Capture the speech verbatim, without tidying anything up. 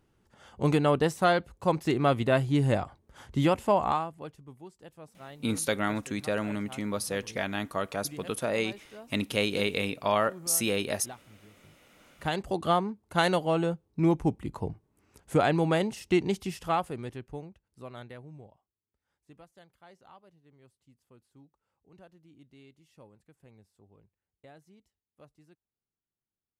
Und genau deshalb kommt sie immer wieder hierher. Die J V A wollte bewusst etwas rein. اینستاگرام و توییترمون رو میتونیم با سرچ کردن کارکست با دو تا A یعنی K A A R C A S. Kein Programm, keine Rolle, nur Publikum. Für einen Moment steht nicht die Strafe im Mittelpunkt, sondern der Humor. Sebastian Kreis arbeitet im Justizvollzug und hatte die Idee, die Show ins Gefängnis zu holen. Er sieht, was diese